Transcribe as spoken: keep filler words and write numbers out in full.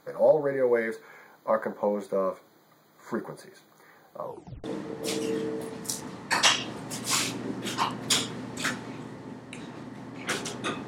And all radio waves are composed of frequencies. Oh.